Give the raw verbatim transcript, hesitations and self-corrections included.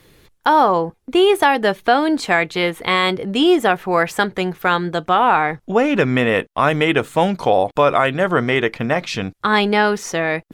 Oh, these are the phone charges, and these are for something from the bar. Wait a minute. I made a phone call, but I never made a connection. I know, sir.